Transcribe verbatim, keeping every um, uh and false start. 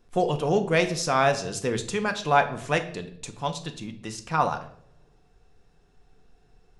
For at all greater sizes there is too much light reflected to constitute this color.